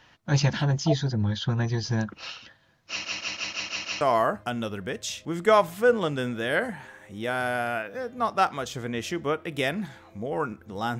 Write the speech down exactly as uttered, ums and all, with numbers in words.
而且他的技术怎么说呢？就是。Star, another bitch. We've got Finland in there. Yeah, not that much of an issue, but again, more land